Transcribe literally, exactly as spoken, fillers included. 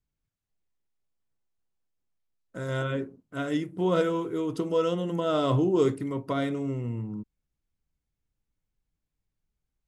É, aí, porra, eu, eu tô morando numa rua que meu pai não.